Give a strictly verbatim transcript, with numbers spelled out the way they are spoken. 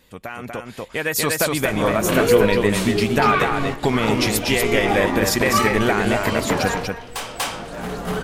Tanto, tanto. E adesso, e adesso sta vivendo la stagione del digitale, come ci spiega il presidente dell'A N E C,